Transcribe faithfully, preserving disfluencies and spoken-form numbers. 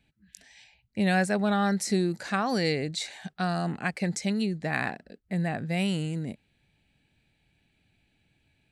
You know, as I went on to college, um, I continued that in that vein.